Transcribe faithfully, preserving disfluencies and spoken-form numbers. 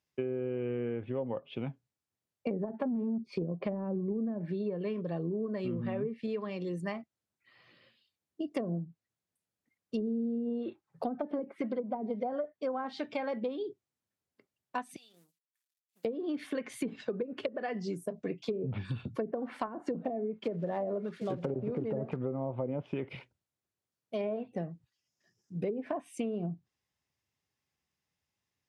viu a morte, né? Exatamente, o que a Luna via, lembra? A Luna e uhum. o Harry viam eles, né? Então, e quanto à flexibilidade dela, eu acho que ela é bem, assim, bem flexível, bem quebradiça, porque foi tão fácil o Harry quebrar ela no final do filme, que ele tava, né? Quebrando uma varinha seca. É, então, bem facinho.